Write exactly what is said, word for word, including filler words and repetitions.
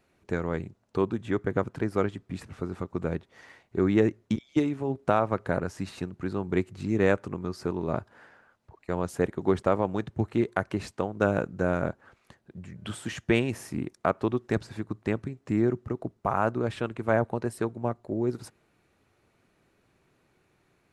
Niterói. Todo dia eu pegava três horas de pista pra fazer faculdade. Eu ia, ia e voltava, cara, assistindo Prison Break direto no meu celular. Porque é uma série que eu gostava muito, porque a questão da, da, de- do suspense, a todo tempo, você fica o tempo inteiro preocupado, achando que vai acontecer alguma coisa.